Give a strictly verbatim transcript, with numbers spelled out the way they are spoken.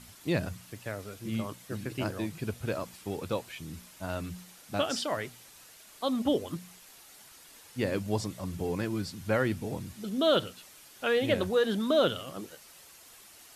Yeah. For carers, you, you can't. You're a fifteen-year-old. You could have put it up for adoption. Um, that's... But I'm sorry, unborn? Yeah, it wasn't unborn. It was very born. It was murdered. I mean, again, yeah. the word is murder. I'm...